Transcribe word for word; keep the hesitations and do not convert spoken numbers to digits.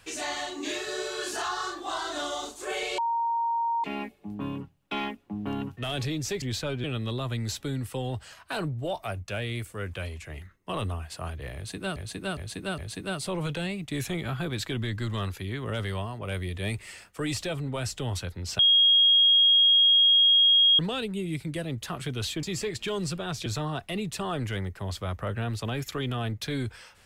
News on one oh three. nineteen sixty, so did in the Loving Spoonful, and what a day for a daydream. What a nice idea. Is it that? Is it that? Is it that? Is it that sort of a day? Do you think? I hope it's going to be a good one for you, wherever you are, whatever you're doing. For East Devon, West Dorset and South. Reminding you, you can get in touch with us. six John Sebastian are any time during the course of our programmes on oh three nine two